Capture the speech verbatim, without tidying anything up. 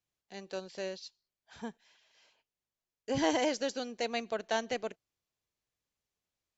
Entonces, esto es un tema importante porque